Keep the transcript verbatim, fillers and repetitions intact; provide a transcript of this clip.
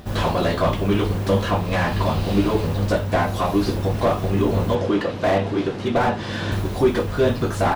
ทำอะไรก่อนผมไม่รู้ผมต้องทำงานก่อนผมไม่รู้ผมต้องจัดการความรู้สึกผมก่อนผมไม่รู้ผมต้องคุยกับแฟนคุยกับที่บ้านคุยกับเพื่อนปรึกษา